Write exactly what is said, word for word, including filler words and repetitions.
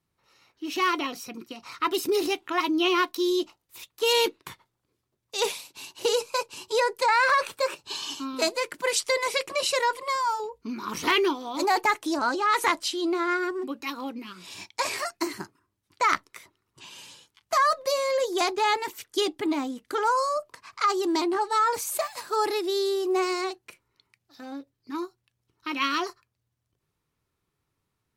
Žádal jsem tě, abys mi řekla nějaký vtip. Jo tak, tak, hmm. tak, tak proč to neřekneš rovnou? Mařeno. No tak jo, já začínám. Buď tak hodná. Tak, to byl jeden vtipnej kluk a jmenoval se Hurvínek. Uh, no, a dál?